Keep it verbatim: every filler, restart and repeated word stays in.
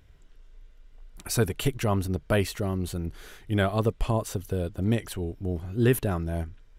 So the kick drums and the bass drums and, you know, other parts of the, the mix will, will live down there.